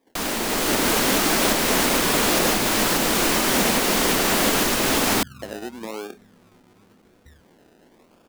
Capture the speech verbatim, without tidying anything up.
I didn't know